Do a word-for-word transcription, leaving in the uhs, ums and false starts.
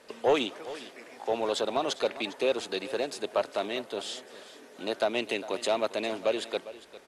Hoy, como los hermanos carpinteros de diferentes departamentos, netamente en Cochabamba tenemos varios carpinteros